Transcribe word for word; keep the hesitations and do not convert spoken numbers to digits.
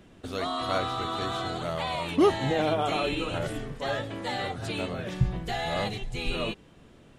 There's like high expectation now. No, you don't have to play it. No.